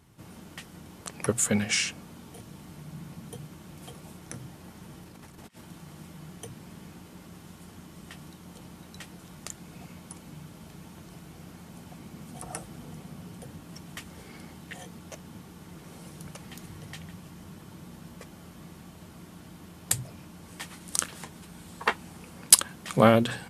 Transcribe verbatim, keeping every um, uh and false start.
Click Finish. Add